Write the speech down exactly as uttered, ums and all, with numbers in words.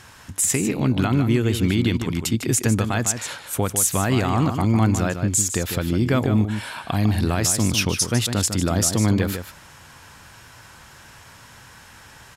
Zäh und langwierig Medienpolitik ist denn bereits vor zwei Jahren rang man seitens der Verleger um ein Leistungsschutzrecht, das die Leistungen der